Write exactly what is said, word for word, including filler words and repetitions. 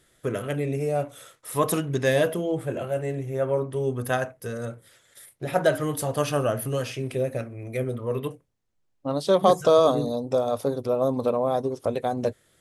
في الاغاني اللي هي في فتره بداياته، في الاغاني اللي هي برضو بتاعت آه، لحد ألفين وتسعتاشر ألفين وعشرين كده كان جامد برضو. انا شايف لسه حتى يعني موجود. انت فكره الاغاني المتنوعه دي بتخليك عندك